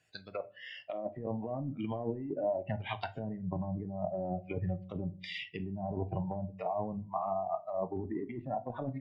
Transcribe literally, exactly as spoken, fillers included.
البدر. في رمضان الماضي كانت الحلقة الثانية من برنامجنا ثلاثينات القدم اللي نعرضه في رمضان بالتعاون مع بورودي ايفيشن.